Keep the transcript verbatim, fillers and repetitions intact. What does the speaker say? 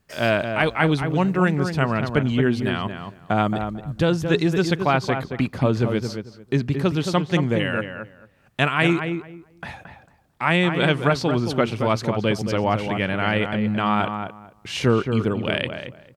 Uh, I, I was I wondering was this time around. It's been years, years now. Um, um, does the is this a classic because of its? Is because there's something there, and I, I have wrestled with this question for the last couple days since I watched it again, and I am not sure either way.